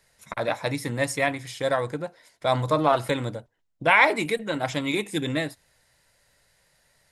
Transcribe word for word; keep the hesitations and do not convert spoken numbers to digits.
في حد- حديث الناس يعني في الشارع وكده، فقام مطلع الفيلم ده. ده عادي جدا عشان يجذب الناس.